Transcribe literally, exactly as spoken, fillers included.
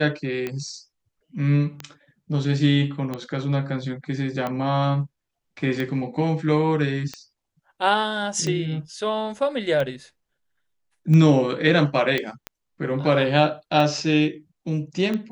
que es, mm, no sé si conozcas una canción que se llama, que dice como con flores. Ah, sí, eh, son familiares. no, eran pareja, fueron Ah, pareja hace un tiempo